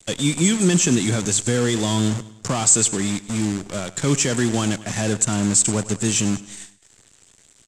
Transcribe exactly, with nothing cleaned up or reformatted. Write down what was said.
Uh, you, you mentioned that you have this very long process where you, you uh, coach everyone ahead of time as to what the vision